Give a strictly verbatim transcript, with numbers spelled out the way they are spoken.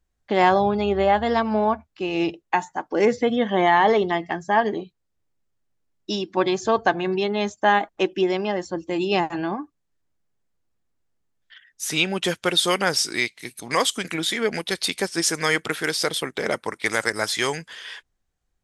creado una idea del amor que hasta puede ser irreal e inalcanzable. Y por eso también viene esta epidemia de soltería, ¿no? Sí, muchas personas eh, que conozco, inclusive muchas chicas dicen, no, yo prefiero estar soltera porque la relación